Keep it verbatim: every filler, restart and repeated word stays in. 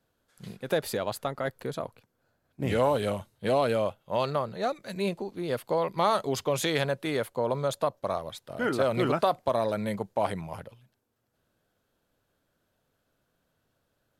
Ja Tepsiä vastaan kaikki olisi auki. Niin. Joo, joo, joo, joo, on, on. Ja niin kuin I F K, mä uskon siihen, että I F K on myös Tapparaa vastaan. Kyllä, se on kyllä. Niin kuin Tapparalle niin kuin pahin mahdollinen.